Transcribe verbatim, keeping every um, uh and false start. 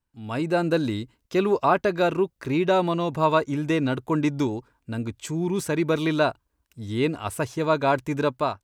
ಮೈದಾನ್ದಲ್ಲಿ ಕೆಲ್ವು ಆಟಗಾರ್ರು ಕ್ರೀಡಾ ಮನೋಭಾವ ಇಲ್ದೇ ನಡ್ಕೊಂಡಿದ್ದು ನಂಗ್ ಚೂರೂ ಸರಿಬರ್ಲಿಲ್ಲ, ಏನ್ ಅಸಹ್ಯವಾಗ್ ಆಡ್ತಿದ್ರಪ.